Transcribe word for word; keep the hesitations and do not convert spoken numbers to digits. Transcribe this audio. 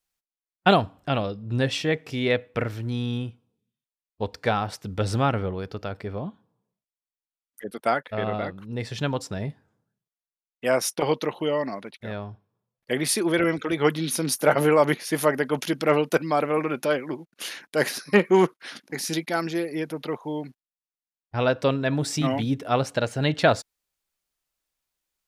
Ano, ano, dnešek je první podcast bez Marvelu, je to tak, Ivo? Je to tak, je to tak. Uh, nejseš nemocnej? Já z toho trochu jo, no, teďka. Jo. Jak když si uvědomím, kolik hodin jsem strávil, abych si fakt jako připravil ten Marvel do detailu, tak si, tak si říkám, že je to trochu... Hele, to nemusí no. být, ale ztracený čas.